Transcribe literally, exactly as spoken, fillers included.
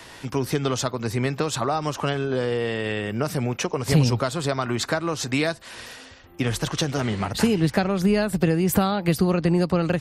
produciendo los acontecimientos. Hablábamos con él eh, no hace mucho, conocíamos sí. su caso, se llama Luis Carlos Díaz y nos está escuchando también Marta. Sí, Luis Carlos Díaz, periodista que estuvo retenido por el régimen